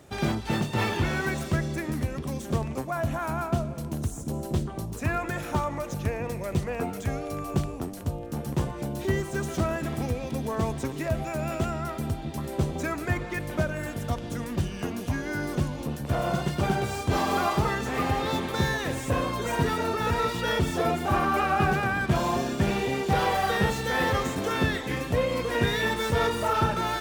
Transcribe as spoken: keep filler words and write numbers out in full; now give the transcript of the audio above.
We're expecting miracles from the White House. Tell me, how much can one man do? He's just trying to pull the world together. To make it better, it's up to me and you. The first law of man is still man survive. Don't be led astray. Believe in somebody.